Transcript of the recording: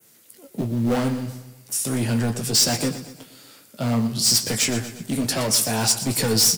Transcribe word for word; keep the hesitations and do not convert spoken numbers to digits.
one three hundredth of a second. Um, this is picture. You can tell it's fast because